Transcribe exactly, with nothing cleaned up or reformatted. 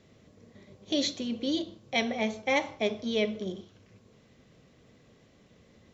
H D B M S F and E M A